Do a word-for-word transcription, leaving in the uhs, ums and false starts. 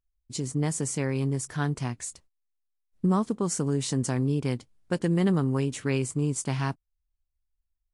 is necessary in this context. Multiple solutions are needed, but the minimum wage raise needs to happen.